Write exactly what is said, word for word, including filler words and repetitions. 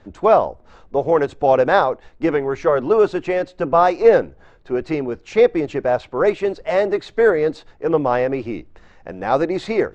twelve. The Hornets bought him out, giving Rashard Lewis a chance to buy in to a team with championship aspirations and experience in the Miami Heat. And now that he's here,